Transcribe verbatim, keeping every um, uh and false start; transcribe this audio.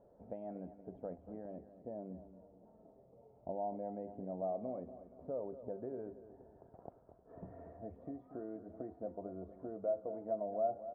fan that sits right here, and it spins along there making a loud noise. So what you got to do is, there's two screws. It's pretty simple. There's a screw back over here on the left